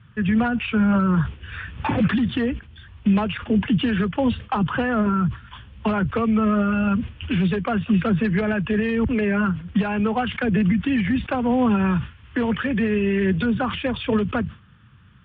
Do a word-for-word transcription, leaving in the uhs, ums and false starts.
C'est du match euh, compliqué, match compliqué je pense. Après, euh, voilà, comme euh, je ne sais pas si ça s'est vu à la télé, mais il euh, y a un orage qui a débuté juste avant euh, l'entrée des deux archères sur le pas de